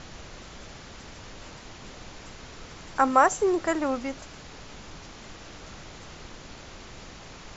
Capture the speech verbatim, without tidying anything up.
а масленника любит